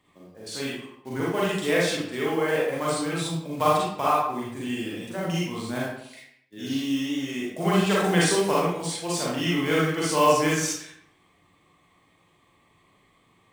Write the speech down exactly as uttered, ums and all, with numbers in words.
É isso aí. O meu podcast, o teu, é, é mais ou menos um, um bate-papo entre, entre amigos, né? E como a gente já começou falando como se fosse amigo mesmo, o pessoal às vezes